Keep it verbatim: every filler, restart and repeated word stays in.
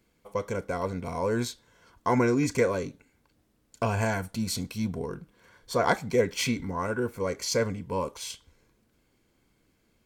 fucking a thousand dollars, I'm gonna at least get like a half decent keyboard. So like, I could get a cheap monitor for like seventy bucks.